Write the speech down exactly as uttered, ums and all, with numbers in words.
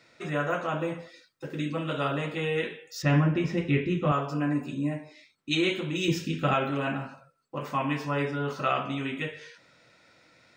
ज़्यादा कर लें, तकरीबन लगा लें कि सेवेंटी से एटी कॉल्स मैंने की हैं, एक भी इसकी कार जो है ना परफॉर्मेंस वाइज ख़राब नहीं हुई कि